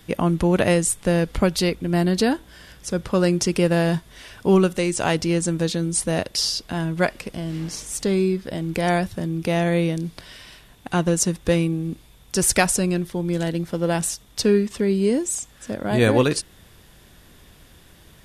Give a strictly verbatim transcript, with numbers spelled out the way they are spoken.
on board as the project manager, so pulling together all of these ideas and visions that uh, Rick and Steve and Gareth and Gary and others have been discussing and formulating for the last two, three years. Is that right? Yeah, Rick? Well, it's